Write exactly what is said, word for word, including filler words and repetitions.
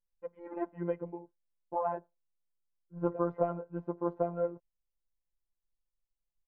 Even if you make a move, what? This is the first time that this is the first time that